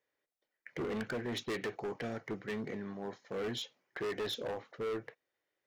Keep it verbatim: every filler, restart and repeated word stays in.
To encourage the Dakota to bring in more furs, traders offered